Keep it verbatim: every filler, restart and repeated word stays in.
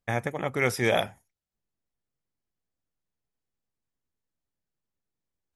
Déjate con la curiosidad.